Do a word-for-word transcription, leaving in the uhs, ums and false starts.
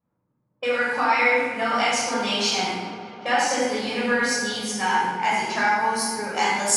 It required no explanation, just as the universe needs none as it travels through endless